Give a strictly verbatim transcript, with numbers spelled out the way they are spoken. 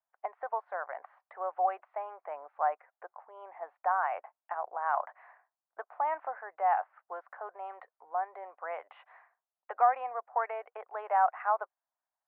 and civil servants to avoid saying things like, "The Queen has died," out loud. The plan for her death was codenamed London Bridge. The Guardian reported it laid out how the